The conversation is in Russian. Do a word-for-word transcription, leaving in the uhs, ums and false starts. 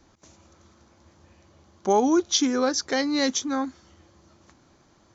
получилось конечно